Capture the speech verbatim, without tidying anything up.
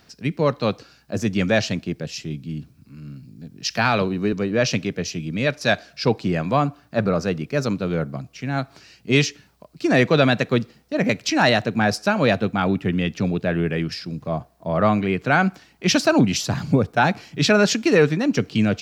reportot. Ez egy ilyen versenyképességi skála, vagy versenyképességi mérce, sok ilyen van, ebből az egyik ez, amit a World Bank csinál, és kínaiak oda mentek, hogy gyerekek, csináljátok már ezt, számoljátok már úgy, hogy mi egy csomót előre jussunk a, a ranglétrán, és aztán úgy is számolták, és ráadásul kiderült, hogy nem csak Kína